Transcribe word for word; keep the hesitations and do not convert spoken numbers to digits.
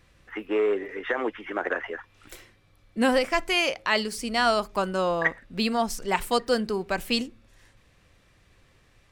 Así que desde ya muchísimas gracias. Nos dejaste alucinados cuando vimos la foto en tu perfil.